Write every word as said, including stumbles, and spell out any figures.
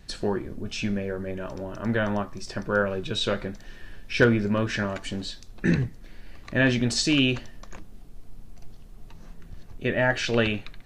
for you, which you may or may not want. I'm going to unlock these temporarily just so I can show you the motion options. And as you can see, it actually